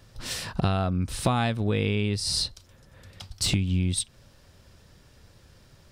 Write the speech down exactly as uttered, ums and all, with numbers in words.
Um, five ways to use